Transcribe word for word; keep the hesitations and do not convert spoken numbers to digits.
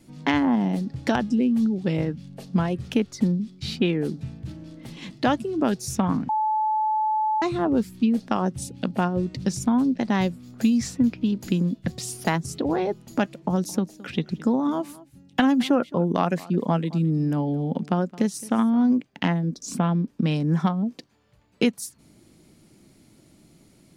and cuddling with my kitten, Sheru. Talking about songs, I have a few thoughts about a song that I've recently been obsessed with, but also critical of. And I'm sure a lot of you already know about this song, and some may not. It's